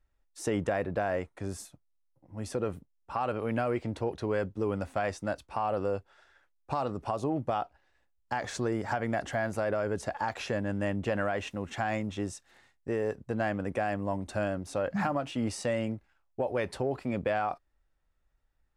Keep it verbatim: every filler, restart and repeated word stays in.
see day to day, because we sort of, part of it, we know we can talk to Webb blue in the face, and that's part of the part of the puzzle, but actually having that translate over to action and then generational change is the the name of the game long term. So how much are you seeing what we're talking about